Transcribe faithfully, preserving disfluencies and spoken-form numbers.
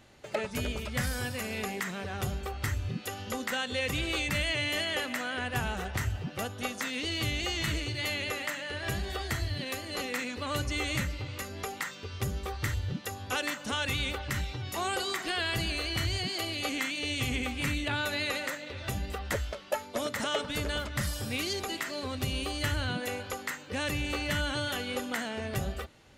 रे मारा मुदालेरी रे मारा भतीजी रे मौजी अरे थारी ओळू घणी आवे ओथा बिना नींद कोनी आवे घरी आई मारा